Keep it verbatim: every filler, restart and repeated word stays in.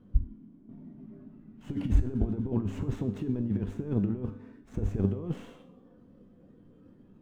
ceux qui célèbrent d'abord le soixantième anniversaire de leur sacerdoce,